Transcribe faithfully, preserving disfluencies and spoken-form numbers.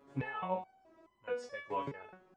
Now, let's take a look at it.